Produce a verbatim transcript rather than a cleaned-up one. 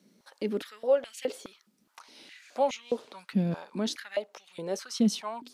Et votre rôle dans celle-ci? Bonjour, donc euh, moi je travaille pour une association qui